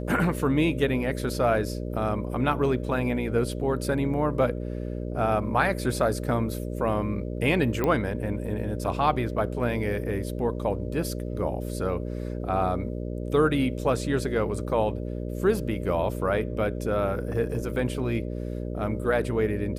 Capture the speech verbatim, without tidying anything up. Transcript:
for me, getting exercise, um, I'm not really playing any of those sports anymore, but uh, my exercise comes from, and enjoyment, and, and, and it's a hobby, is by playing a, a sport called disc golf. So um, thirty plus years ago, it was called Frisbee golf, right? But uh, has eventually um, graduated into